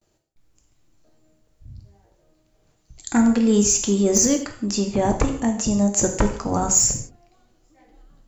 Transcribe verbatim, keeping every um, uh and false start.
английский язык девятый одиннадцатый класс